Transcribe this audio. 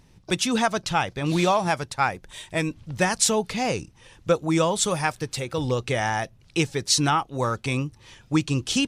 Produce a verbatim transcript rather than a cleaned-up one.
But you have a type, and we all have a type, and that's okay. But we also have to take a look at, if it's not working, we can keep